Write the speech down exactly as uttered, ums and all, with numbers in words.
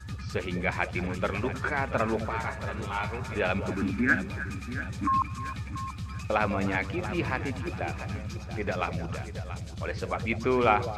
sehingga hatimu terluka terlalu parah dan larut di dalam kebencian. Telah menyakiti hati kita tidaklah mudah. Oleh sebab itulah